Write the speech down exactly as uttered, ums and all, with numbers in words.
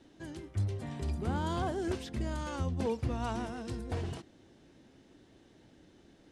Babes cá vou pá.